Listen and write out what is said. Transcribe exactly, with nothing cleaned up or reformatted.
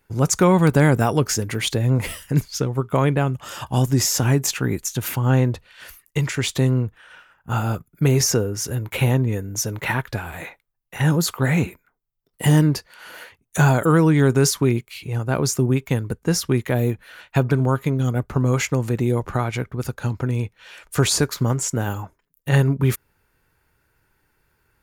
let's go over there. That looks interesting. And so we're going down all these side streets to find interesting uh, mesas and canyons and cacti. And it was great. And uh, earlier this week, you know, that was the weekend, but this week I have been working on a promotional video project with a company for six months now. And we've